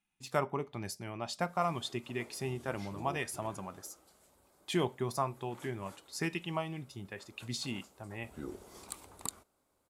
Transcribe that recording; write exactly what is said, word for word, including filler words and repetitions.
ティカルコレクトネスのような下からの指摘で規制に至るものまで様々です。中国共産党というのはちょっと性的マイノリティに対して厳しいため、